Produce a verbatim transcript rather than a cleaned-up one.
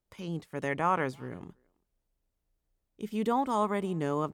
paint for their daughter's room. If you don't already know of